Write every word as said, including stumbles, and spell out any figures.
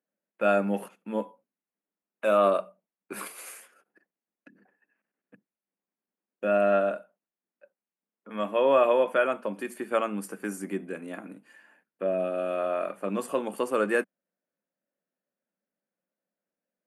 فمخ م... آه. ف ما هو هو فعلا تمطيط فيه فعلا مستفز جدا يعني. ف... فالنسخة المختصرة ديت